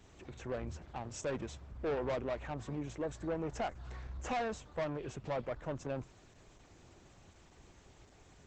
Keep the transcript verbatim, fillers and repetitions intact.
of terrains and stages. Or a rider like Hamilton who just loves to go on the attack. Tyres, finally, are supplied by Continental.